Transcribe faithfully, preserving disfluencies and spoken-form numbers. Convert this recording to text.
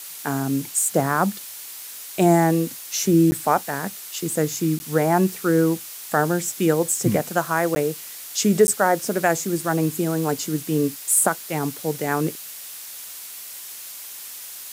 um, stabbed, and she fought back. She says she ran through farmers' fields to mm. get to the highway. She described sort of as she was running, feeling like she was being sucked down, pulled down.